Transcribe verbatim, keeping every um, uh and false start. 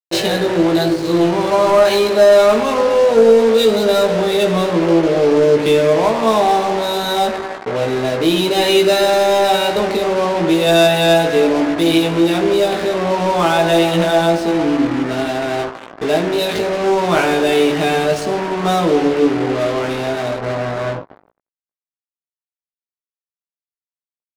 يشهدون الزور إذا مروا باللغو مروا كراما والذين إذا ذكروا بآيات ربهم لم يخروا عليها سما لم يخروا عليها سما وعيانا